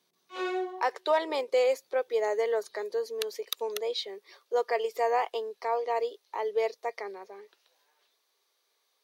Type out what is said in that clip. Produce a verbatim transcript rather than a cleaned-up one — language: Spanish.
Actualmente es propiedad de Los Cantos Music Foundation, localizada en Calgary, Alberta, Canadá.